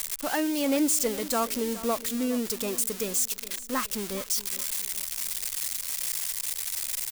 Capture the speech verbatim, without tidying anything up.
For only an instant the darkening block loomed against the disc, blackened it.